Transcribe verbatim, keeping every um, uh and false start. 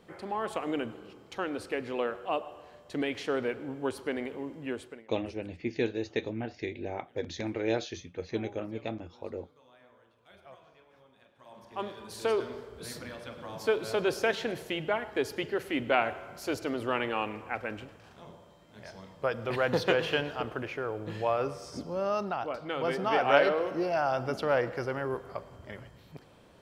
tomorrow, so I'm going to turn the scheduler up to make sure that we're spinning, you're spinning. Con los beneficios de este comercio y la pensión real, su situación económica mejoró. Um, so, so, so the session feedback, the speaker feedback system is running on App Engine. Excellent. But the registration, I'm pretty sure was, well, not. What? No, was the, not, the right? I O? Yeah, that's right, because I remember, oh, anyway.